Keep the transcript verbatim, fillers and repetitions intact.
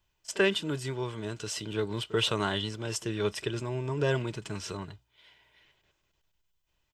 bastante no desenvolvimento, assim, de alguns personagens, mas teve outros que eles não, não deram muita atenção, né?